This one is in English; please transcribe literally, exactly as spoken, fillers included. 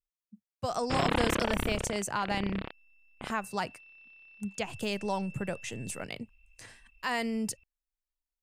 but a lot of those other theatres are then have like decade long productions running. And